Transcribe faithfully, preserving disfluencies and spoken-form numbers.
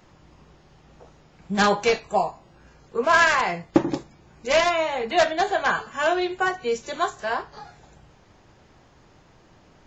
なお結構うまい。イエーイ。では皆様、ハロウィンパーティーしてますか？